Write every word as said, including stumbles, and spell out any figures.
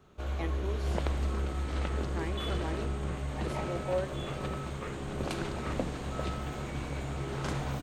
and who's crying for money at a school board?